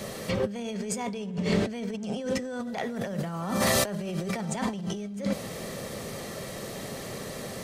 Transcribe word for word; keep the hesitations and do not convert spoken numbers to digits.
về với gia đình, về với những yêu thương đã luôn ở đó và về với cảm giác bình yên rất